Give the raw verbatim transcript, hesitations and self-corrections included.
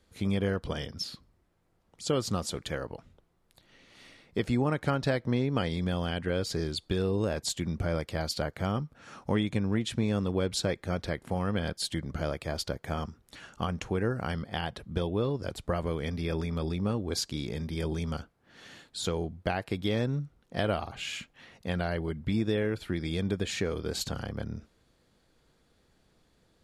looking at airplanes. So it's not so terrible. If you want to contact me, my email address is bill at student pilot cast dot com, or you can reach me on the website contact form at student pilot cast dot com. On Twitter, I'm at BillWill. That's Bravo India Lima Lima, Whiskey India Lima. So back again at Osh, and I would be there through the end of the show this time, and